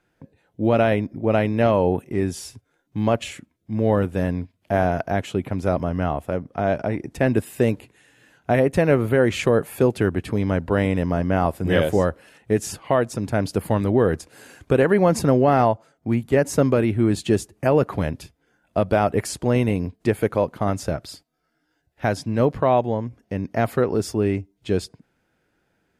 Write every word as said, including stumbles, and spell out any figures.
what I what I know is much more than uh, actually comes out my mouth. I, I I tend to think. I tend to have a very short filter between my brain and my mouth, and yes. therefore it's hard sometimes to form the words. But every once in a while, we get somebody who is just eloquent about explaining difficult concepts, has no problem, and effortlessly just